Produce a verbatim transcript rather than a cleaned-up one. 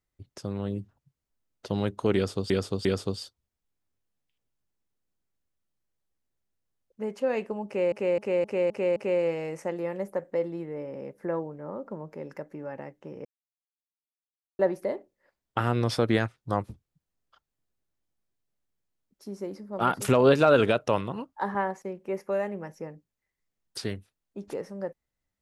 Son muy, son muy curiosos, curiosos, curiosos. De hecho, hay como que, que, que, que, que, que salió en esta peli de Flow, ¿no? Como que el capibara que... ¿La viste? Ah, no sabía, no. Sí, se hizo Ah, famoso Flow es por... la del gato, ¿no? Ajá, sí, que es fue de animación. Sí. Y que es un gato.